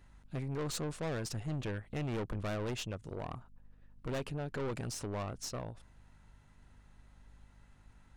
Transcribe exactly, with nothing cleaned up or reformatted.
I can go so far as to hinder any open violation of the law, but I cannot go against the law itself.